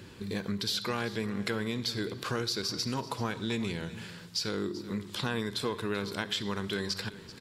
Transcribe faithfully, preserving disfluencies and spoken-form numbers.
Yeah, I'm describing going into a process that's not quite linear. So when planning the talk, I realized actually what I'm doing is kind of